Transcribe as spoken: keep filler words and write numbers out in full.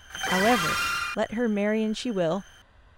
However, let her marry and she will,